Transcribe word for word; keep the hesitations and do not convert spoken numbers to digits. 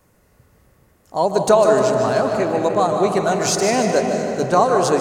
All the daughters of Maya. Okay, well, Laban, we can understand that the daughters of